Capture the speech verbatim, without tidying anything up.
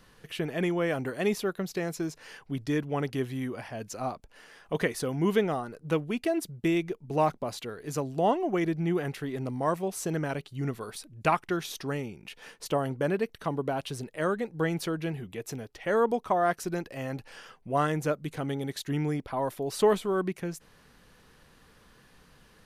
Anyway, under any circumstances, we did want to give you a heads up. Okay, so moving on. The weekend's big blockbuster is a long-awaited new entry in the Marvel Cinematic Universe, Doctor Strange, starring Benedict Cumberbatch as an arrogant brain surgeon who gets in a terrible car accident and winds up becoming an extremely powerful sorcerer because